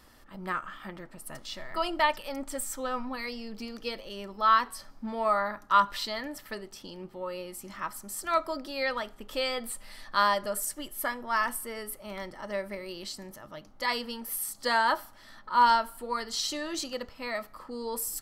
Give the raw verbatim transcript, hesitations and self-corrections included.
I'm not one hundred percent sure. Going back into swimwear, you do get a lot more options for the teen boys. You have some snorkel gear like the kids, uh, those sweet sunglasses, and other variations of like diving stuff. Uh, for the shoes, you get a pair of cool